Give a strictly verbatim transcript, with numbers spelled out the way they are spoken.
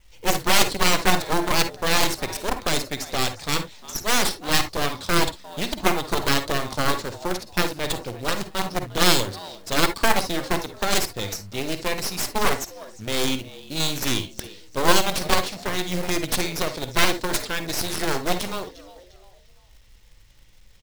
is brought to you by our friends over at Prize Picks. Go to prizepicks.com slash locked on college. Use the promo code locked on college for a first deposit match up to one hundred dollars. It's all courtesy of your friends at Prize Picks. Daily fantasy sports made easy. The long introduction for any of you who may be checking this out for the very first time. This is your original